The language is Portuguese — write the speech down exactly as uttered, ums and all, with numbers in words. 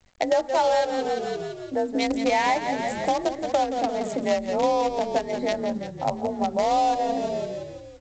Mas eu falando das minhas viagens, conta pro pessoal que você viajou, tá planejando alguma agora?